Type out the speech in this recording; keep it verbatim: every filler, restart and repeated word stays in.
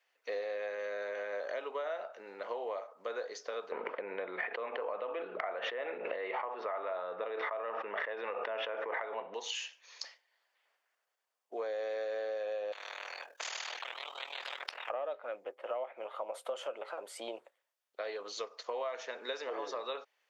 آه قالوا بقى ان هو بدأ يستخدم ان الحيطان تبقى دبل علشان يحافظ على درجة حرارة في المخازن وبتاع مش عارف والحاجة ما تبصش. و الحرارة كانت بتروح من خمستاشر لخمسين. ايوه بالظبط، فهو عشان لازم يحافظ على درجة